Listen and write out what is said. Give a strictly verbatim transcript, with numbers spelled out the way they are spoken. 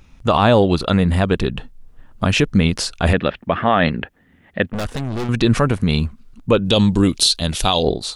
The isle was uninhabited. My shipmates I had left behind, and nothing lived in front of me but dumb brutes and fowls.